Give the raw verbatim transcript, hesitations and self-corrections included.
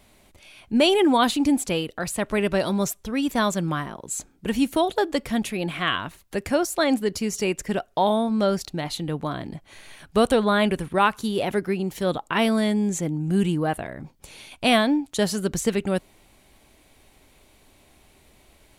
Maine and Washington state are separated by almost three thousand miles. But if you folded the country in half, the coastlines of the two states could almost mesh into one. Both are lined with rocky, evergreen-filled islands and moody weather. And just as the Pacific Northwest